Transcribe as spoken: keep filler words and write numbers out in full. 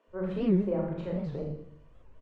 refuse the opportunity.